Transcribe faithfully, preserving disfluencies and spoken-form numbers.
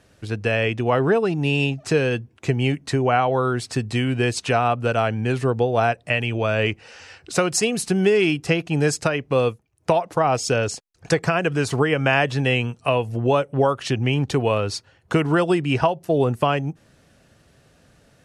a day. Do I really need to commute two hours to do this job that I'm miserable at anyway? So it seems to me taking this type of thought process to kind of this reimagining of what work should mean to us could really be helpful in finding